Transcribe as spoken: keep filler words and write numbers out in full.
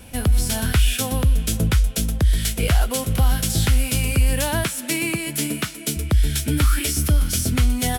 Взошел, я был падший и разбитый, но Христос меня